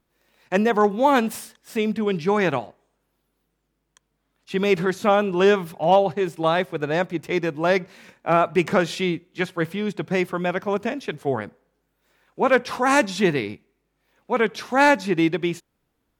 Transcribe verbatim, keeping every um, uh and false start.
and never once seemed to enjoy it all. She made her son live all his life with an amputated leg uh, because she just refused to pay for medical attention for him. What a tragedy. What a tragedy to be